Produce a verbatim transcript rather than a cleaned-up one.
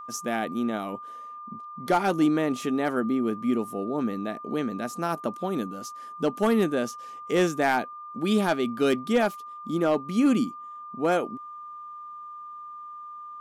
that, you know, godly men should never be with beautiful women. That women. That's not the point of this. The point of this is that we have a good gift, you know, beauty. What